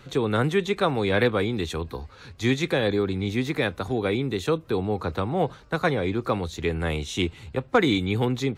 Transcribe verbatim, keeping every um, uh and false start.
を何十時間もやればいいんでしょと、じゅうじかんやるよりにじゅうじかんやった方がいいんでしょって思う方も中にはいるかもしれないし、やっぱり日本人